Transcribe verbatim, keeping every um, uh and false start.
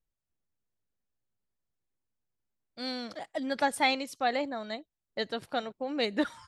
Hum, não tá saindo spoiler, não, né? Eu tô ficando com medo.